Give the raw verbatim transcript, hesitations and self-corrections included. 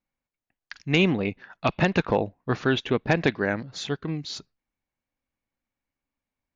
Namely, a pentacle refers to a pentagram circumscribing a particular area.